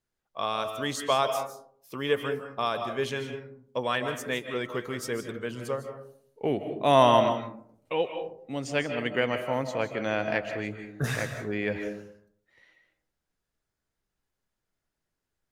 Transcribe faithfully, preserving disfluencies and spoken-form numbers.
Uh, three spots, three different uh, division alignments. Nate, really quickly, say what the divisions are. Oh, um, oh, one second. Let me grab my phone so I can uh, actually, actually. Uh...